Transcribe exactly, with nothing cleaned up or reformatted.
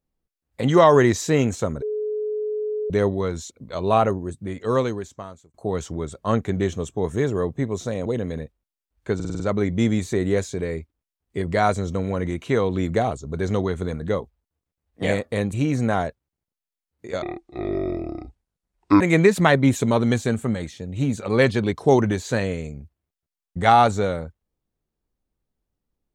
And you're already seeing some of that. There was a lot of, re- the early response, of course, was unconditional support for Israel. People saying, wait a minute, because as I believe Bibi said yesterday, if Gazans don't want to get killed, leave Gaza, but there's nowhere for them to go. Yeah. And, and he's not, uh, and again, this might be some other misinformation. He's allegedly quoted as saying, Gaza